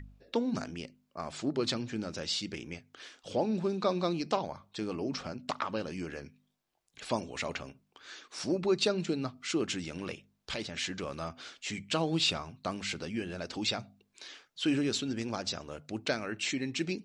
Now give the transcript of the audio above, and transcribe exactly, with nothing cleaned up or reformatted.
东南面啊，伏伯将军呢在西北面。黄昏刚刚一到啊，这个楼船打败了越人，放火烧城。伏伯将军呢设置营垒，派遣使者呢去招降当时的越人来投降。所以说这孙子兵法讲的不战而屈人之兵